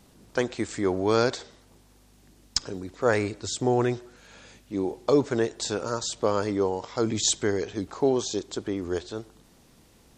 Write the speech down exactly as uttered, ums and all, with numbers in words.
Thank you for your word. And we pray this morning you'll open it to us by your Holy Spirit who caused it to be written.